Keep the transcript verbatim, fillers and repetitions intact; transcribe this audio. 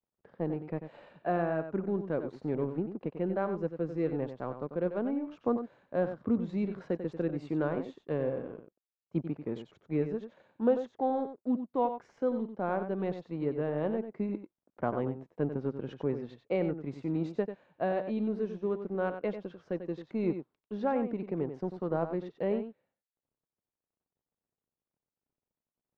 Rânica. Uh, pergunta o senhor ouvinte o que é que andámos a fazer nesta autocaravana e eu respondo a reproduzir receitas tradicionais, uh, típicas portuguesas, mas com o toque salutar da mestria da Ana, que, para além de tantas outras coisas, é nutricionista uh, e nos ajudou a tornar estas receitas que já empiricamente são saudáveis em